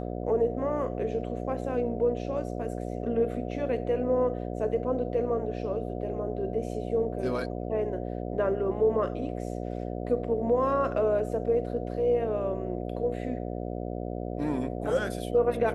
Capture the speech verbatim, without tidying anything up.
honnêtement, je trouve pas ça une bonne chose parce que le futur est tellement, ça dépend de tellement de choses, de tellement de décisions que l'on prenne dans le moment X, que pour moi, euh, ça peut être très euh, confus. Mmh. Ouais, c'est sûr.